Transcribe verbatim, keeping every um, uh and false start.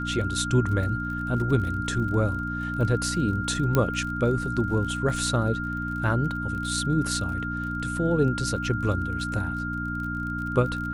She understood men and women too well, and had seen too much both of the world's rough side and of its smooth side to fall into such a blunder as that. But